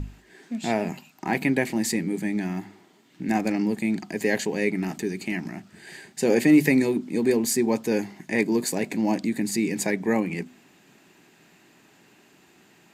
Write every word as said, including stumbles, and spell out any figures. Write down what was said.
Uh, I can definitely see it moving uh, now that I'm looking at the actual egg and not through the camera. So if anything, you'll, you'll be able to see what the egg looks like and what you can see inside growing it.